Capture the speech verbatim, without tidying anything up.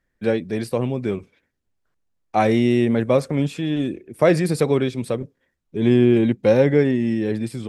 Daí daí eles tornam modelo. Aí, mas basicamente faz isso esse algoritmo, sabe? Ele, ele pega e as decisões